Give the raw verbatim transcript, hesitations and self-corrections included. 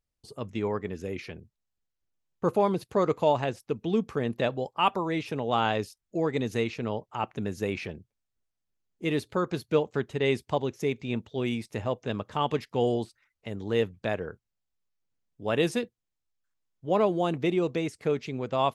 of the organization. Performance Protocol has the blueprint that will operationalize organizational optimization. It is purpose-built for today's public safety employees to help them accomplish goals and live better. What is it? one oh one video-based coaching with off